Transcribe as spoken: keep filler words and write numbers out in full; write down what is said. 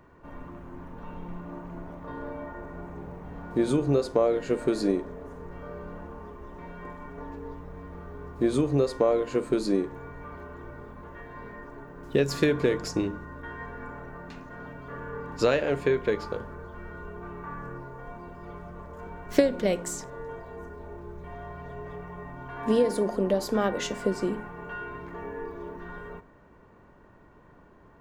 Wir suchen das Magische für Sie. Wir suchen das Magische für Sie. Jetzt Fehlplexen. Sei ein Fehlplexer. Fehlplex. Wir suchen das Magische für Sie.